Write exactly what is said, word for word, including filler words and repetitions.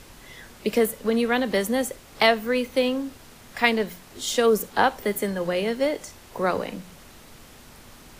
Because when you run a business, everything kind of shows up that's in the way of it growing.